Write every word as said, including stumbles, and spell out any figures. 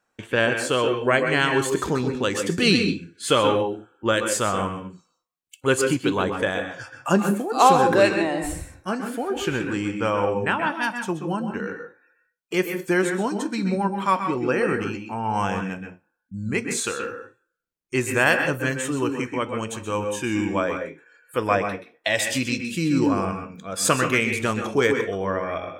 that. So right now it's the clean place to be. So let's um let's keep it like that. Unfortunately, oh goodness. Unfortunately, though, now I have to wonder if there's going to be more popularity on Mixer. Is that eventually what people are going to go to, like for like S G D Q, um, uh, Summer Games Done Quick, or uh,